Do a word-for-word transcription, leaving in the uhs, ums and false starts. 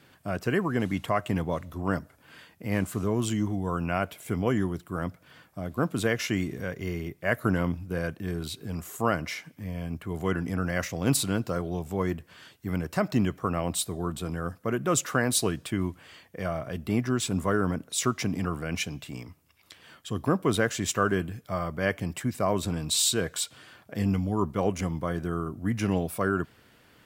Uh, today we're going to be talking about GRIMP. And for those of you who are not familiar with GRIMP, uh, GRIMP is actually a, a acronym that is in French. And to avoid an international incident, I will avoid even attempting to pronounce the words in there. But it does translate to uh, a Dangerous Environment Search and Intervention Team. So GRIMP was actually started uh, back in two thousand six in Namur, Belgium by their regional fire department.